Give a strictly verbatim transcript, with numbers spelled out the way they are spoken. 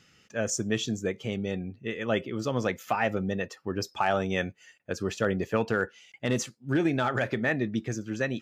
uh, submissions that came in. It, it, like it was almost like five a minute. We're just piling in as we're starting to filter. And it's really not recommended, because if there's any